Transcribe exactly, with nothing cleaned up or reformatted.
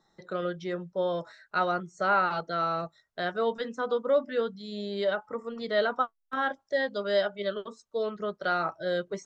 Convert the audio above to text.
tecnologia un po' avanzata. Eh, avevo pensato proprio di approfondire la parte dove avviene lo scontro tra eh, questi